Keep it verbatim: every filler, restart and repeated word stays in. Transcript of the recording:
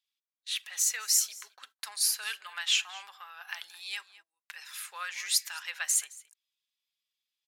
Je passais aussi beaucoup de temps seule dans ma chambre euh, à lire ou parfois juste à rêvasser.